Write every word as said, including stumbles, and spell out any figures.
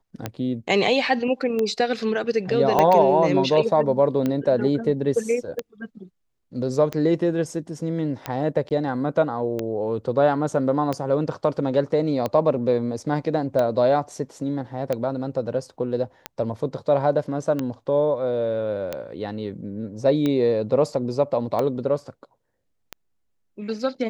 اكيد. يعني اي حد ممكن يشتغل في مراقبة هي الجودة، اه اه لكن مش الموضوع اي صعب حد برضو ان انت لو ليه كان في كلية تدرس. طب بس. بالظبط، ليه تدرس ست سنين من حياتك يعني عامة، او تضيع مثلا بمعنى صح لو انت اخترت مجال تاني يعتبر باسمها كده انت ضيعت ست سنين من حياتك بعد ما انت درست كل ده. انت المفروض تختار هدف مثلا مختار يعني زي دراستك بالظبط او متعلق بدراستك. بالظبط. يعني